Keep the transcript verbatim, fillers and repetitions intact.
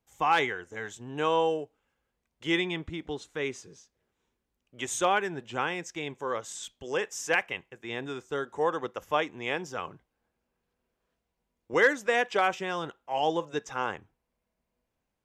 fire. There's no getting in people's faces. You saw it in the Giants game for a split second at the end of the third quarter with the fight in the end zone. Where's that Josh Allen all of the time?